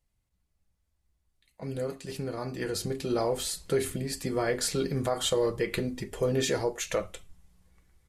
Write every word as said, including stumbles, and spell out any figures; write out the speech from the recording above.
Am nördlichen Rand ihres Mittellaufs durchfließt die Weichsel im Warschauer Becken die polnische Hauptstadt.